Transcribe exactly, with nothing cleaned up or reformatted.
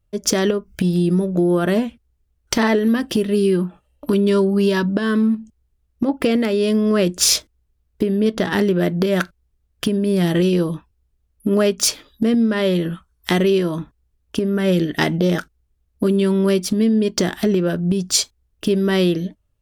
calo pii mugure, tal ma kiriyo onyo wi abam mukene aye ngwec pi mita alip adek ki mia aryo, ngwec me mail aryo ki mail adek onyo ngwec me mita alip abic ki mail